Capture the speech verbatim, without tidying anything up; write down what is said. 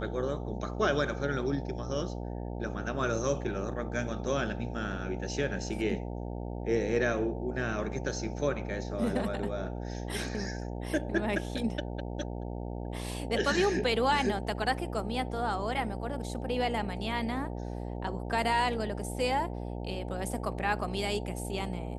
recuerdo, con Pascual, bueno, fueron los últimos dos, los mandamos a los dos, que los dos roncaban con todo en la misma habitación, así que eh, era una orquesta sinfónica eso a la madrugada. Me imagino. Después había un peruano, ¿te acordás que comía toda hora? Me acuerdo que yo por ahí iba a la mañana a buscar algo, lo que sea, eh, porque a veces compraba comida ahí que hacían eh,